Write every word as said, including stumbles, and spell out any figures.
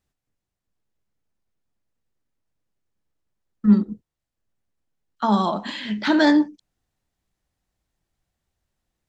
嗯，哦，他们